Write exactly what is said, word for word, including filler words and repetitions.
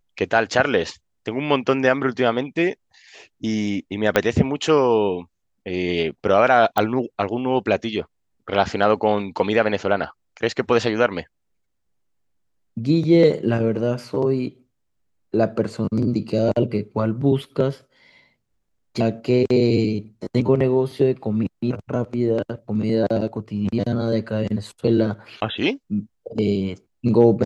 ¿Qué tal, Charles? Tengo un montón de hambre últimamente y, y me apetece mucho eh, probar a- al nu- algún nuevo platillo relacionado con comida venezolana. ¿Crees que puedes ayudarme? Guille, la verdad soy la persona indicada al que cual buscas, ya que tengo negocio de comida rápida, comida cotidiana de acá de Venezuela. ¿Ah, sí? Eh, tengo